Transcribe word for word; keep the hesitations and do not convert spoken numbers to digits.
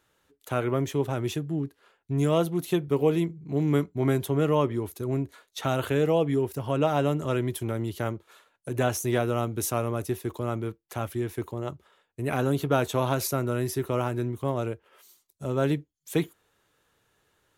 تقریبا میشه گفت همیشه بود، نیاز بود که به قولی اون مومنتوم راه بیفته، اون چرخه راه بیفته. حالا الان آره میتونم یکم دست نگه دارم به سلامتی فکر کنم، به تفریح فکر کنم. یعنی الان که بچه‌ها هستن دارن این سری کارا هندل میکنن آره، ولی فکر